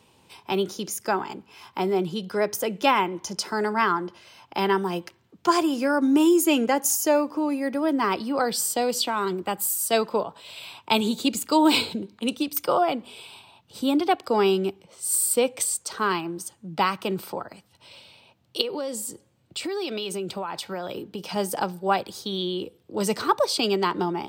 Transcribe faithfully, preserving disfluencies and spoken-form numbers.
And he keeps going. And then he grips again to turn around. And I'm like, buddy, you're amazing. That's so cool you're doing that. You are so strong. That's so cool. And he keeps going and he keeps going. He ended up going six times back and forth. It was truly amazing to watch, really, because of what he was accomplishing in that moment.